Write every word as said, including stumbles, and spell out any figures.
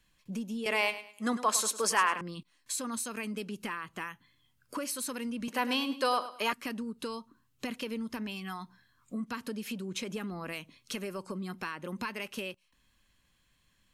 di dire non posso sposarmi, sono sovraindebitata. Questo sovraindebitamento è accaduto perché è venuta meno un patto di fiducia e di amore che avevo con mio padre, un padre che